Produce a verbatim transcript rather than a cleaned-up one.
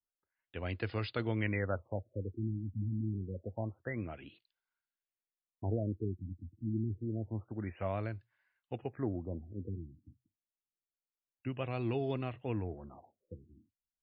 Det var inte första gången Evert fattade till att det fanns pengar i. Marianne pekade på skrivmaskinen som stod i salen och på plogen under huset. Du bara lånar och lånar, säger hon.